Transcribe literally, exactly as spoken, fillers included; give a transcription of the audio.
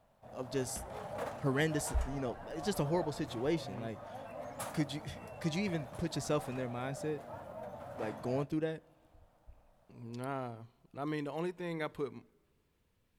of just horrendous, you know, it's just a horrible situation. Like, could you could you even put yourself in their mindset, like going through that? Nah. I mean, the only thing I put